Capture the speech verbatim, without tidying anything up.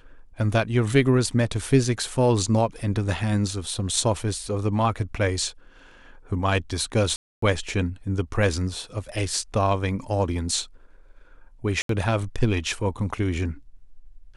and that your vigorous metaphysics falls not into the hands of some sophists of the marketplace, who might discuss the question in the presence of a starving audience. We should have pillage for conclusion.